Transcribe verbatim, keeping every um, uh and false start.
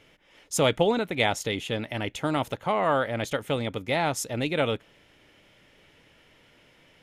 So I pull in at the gas station, and I turn off the car, and I start filling up with gas, and they get out of the